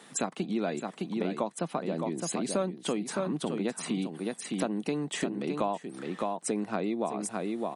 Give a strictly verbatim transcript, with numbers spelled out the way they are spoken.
襲擊以嚟，襲擊以嚟，美國執法人員死傷最慘重嘅一次，震驚全美國。正喺華。